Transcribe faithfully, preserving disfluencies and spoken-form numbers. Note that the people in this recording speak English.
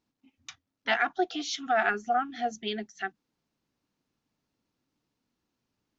The application for Aslam has been accepted.